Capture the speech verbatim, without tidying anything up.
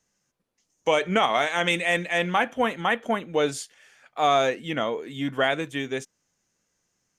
But no, I, I mean, and and my point, my point was, uh, you know, you'd rather do this